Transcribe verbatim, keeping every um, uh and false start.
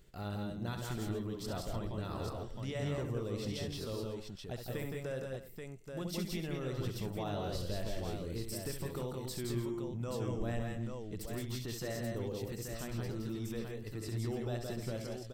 And naturally we'll reach that point now, the end of relationships. So I think that once you've been in a relationship for a while especially, it's difficult to know when it's reached its end or if it's time to leave it, if it's in your best interest.